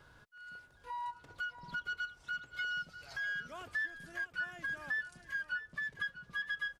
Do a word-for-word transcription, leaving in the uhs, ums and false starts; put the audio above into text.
Gott schütze den Kaiser!